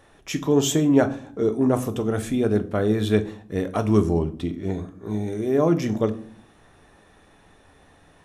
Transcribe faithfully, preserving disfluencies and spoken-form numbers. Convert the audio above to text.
Ci consegna eh, una fotografia del paese eh, a due volti eh, e oggi in qualche